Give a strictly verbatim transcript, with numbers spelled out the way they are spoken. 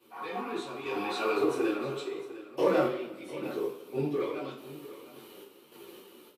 De lunes a viernes a las doce de la noche, hora veinticinco, un programa